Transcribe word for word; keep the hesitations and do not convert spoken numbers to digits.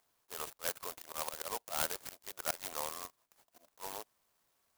e lo spread continuava a galoppare finché Draghi non